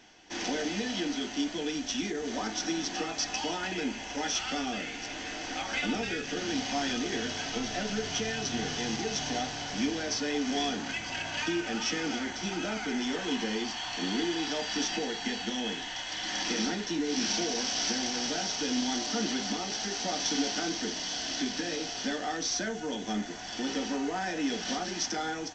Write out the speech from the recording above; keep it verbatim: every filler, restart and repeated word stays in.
where millions of people each year watch these trucks climb and crush cars. Another early pioneer was Everett Chandler in his truck, U S A one. He and Chandler teamed up in the early days and really helped the sport get going. In nineteen eighty-four, there were less than one hundred monster trucks in the country. Today, there are several hundred, with a variety of body styles